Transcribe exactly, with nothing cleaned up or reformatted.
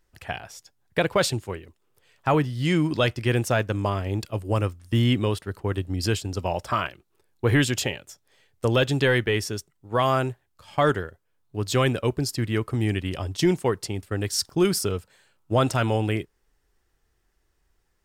cast. Got a question for you. How would you like to get inside the mind of one of the most recorded musicians of all time? Well, here's your chance. The legendary bassist Ron Carter will join the Open Studio community on June fourteenth for an exclusive, one-time only